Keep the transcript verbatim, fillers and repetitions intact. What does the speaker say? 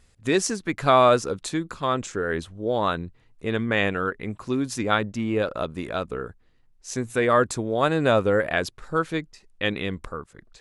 This is because of two contraries. One, in a manner, includes the idea of the other, since they are to one another as perfect and imperfect.